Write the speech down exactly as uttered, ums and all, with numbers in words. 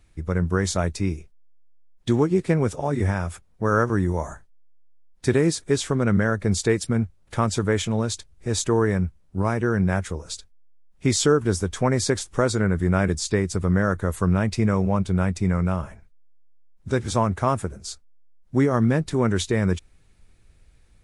but embrace I T. Do what you can with all you have, wherever you are. Today's is from an American statesman, conservationalist, historian, writer and naturalist. He served as the twenty-sixth President of the United States of America from nineteen oh one to nineteen oh nine. That is on confidence. We are meant to understand that